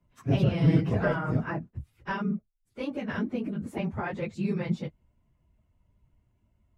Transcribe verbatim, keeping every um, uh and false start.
And um, I, I'm thinking, I'm thinking of the same projects you mentioned.